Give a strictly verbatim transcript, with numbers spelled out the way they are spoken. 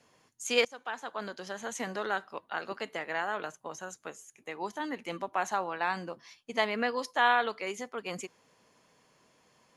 Sí, eso pasa cuando tú estás haciendo la co- algo que te agrada o las cosas pues que te gustan, el tiempo pasa volando. Y también me gusta lo que dices porque en sí